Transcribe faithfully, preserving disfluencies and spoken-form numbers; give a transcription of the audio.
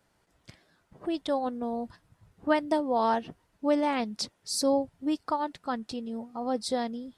We don't know when the war will end, so we can't continue our journey.